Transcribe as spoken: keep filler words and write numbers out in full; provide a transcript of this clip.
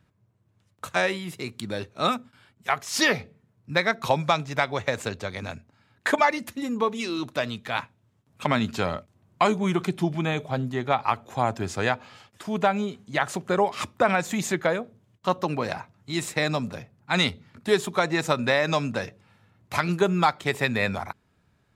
카이 새끼들, 어? 역시 내가 건방지다고 했을 적에는 그 말이 틀린 법이 없다니까. 가만히 있자. 아이고, 이렇게 두 분의 관계가 악화돼서야 두 당이 약속대로 합당할 수 있을까요? 헛동보야, 이 세 놈들, 아니 되수까지 해서 네 놈들 당근 마켓에 내놔라.